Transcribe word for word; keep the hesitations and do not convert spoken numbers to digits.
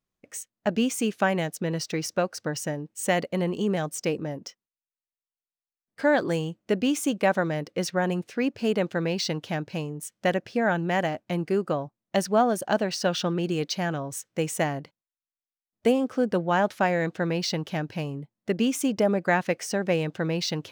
a B C Finance Ministry spokesperson said in an emailed statement. Currently, the B C government is running three paid information campaigns that appear on Meta and Google, as well as other social media channels, they said. They include the Wildfire Information Campaign, the B C Demographic Survey Information